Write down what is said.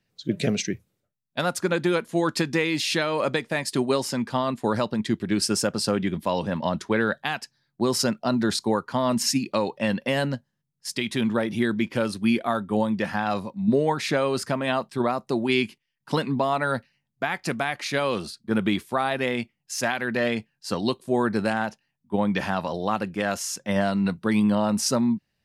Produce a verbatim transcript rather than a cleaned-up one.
It's good chemistry. And that's going to do it for today's show. A big thanks to Wilson Conn for helping to produce this episode. You can follow him on Twitter at Wilson underscore Conn, C O N N. Stay tuned right here because we are going to have more shows coming out throughout the week. Clinton Bonner, back-to-back shows, going to be Friday, Saturday. So look forward to that. Going to have a lot of guests and bringing on some